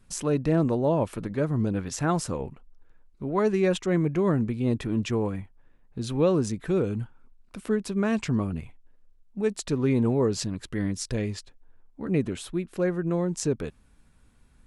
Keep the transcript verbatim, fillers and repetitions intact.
laid down the law for the government of his household. The worthy Estramaduran began to enjoy, as well as he could, the fruits of matrimony, which to Leonora's inexperienced taste were neither sweet-flavored nor insipid.